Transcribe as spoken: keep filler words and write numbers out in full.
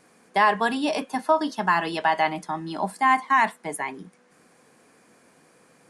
درباره اتفاقی که برای بدنتان میافتد حرف بزنید.